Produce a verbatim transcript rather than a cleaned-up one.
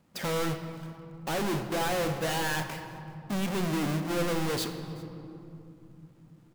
turn, I would dial back even your willingness